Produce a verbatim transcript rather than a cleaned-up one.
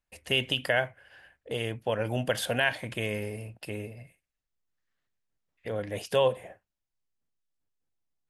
estética eh, por algún personaje que, que, o la historia.